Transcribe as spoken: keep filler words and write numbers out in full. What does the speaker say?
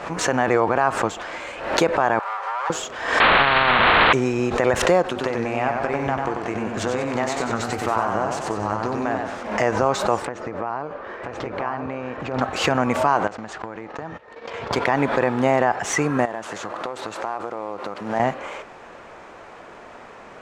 σεναριογράφος και παραγωγός. Η τελευταία του ταινία πριν από την ζωή μιας χιονοστιφάδας που θα δούμε εδώ στο φεστιβάλ και κάνει χιονονιφάδας, με συγχωρείτε, και κάνει πρεμιέρα σήμερα στις οκτώ στο Σταύρο Τορνέ.